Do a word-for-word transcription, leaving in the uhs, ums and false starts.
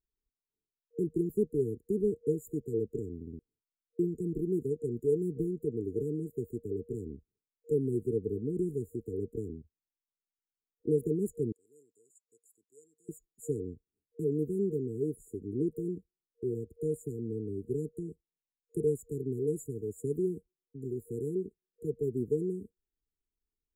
El principio activo es citalopram. Un comprimido contiene veinte miligramos de citalopram, como hidrobromuro de citalopram. Los demás componentes excipientes son almidón de maíz sin gluten, lactosa monohidrato, crosscarmelosa de sodio, glicerol, copovidona,